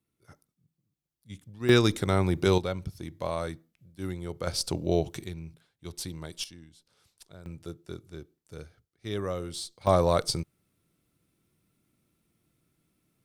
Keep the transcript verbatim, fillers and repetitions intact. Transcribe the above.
you really can only build empathy by doing your best to walk in your teammates' shoes. And the the the, the heroes, highlights, and